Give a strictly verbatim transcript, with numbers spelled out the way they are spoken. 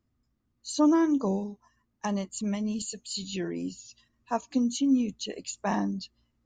Sonangol and its many subsidiaries have continued to expand.